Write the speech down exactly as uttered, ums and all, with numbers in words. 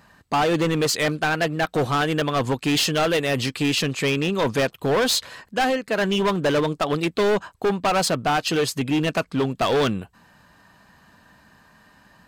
Payo din ni Miz M. Tanag na kuhanin ng mga vocational and education training o V E T course dahil karaniwang dalawang taon ito kumpara sa bachelor's degree na tatlong taon.